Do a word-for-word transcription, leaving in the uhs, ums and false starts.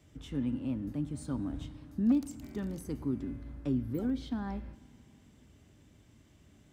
tuning in. Thank you so much. Meet Domi Sekudu, a very shy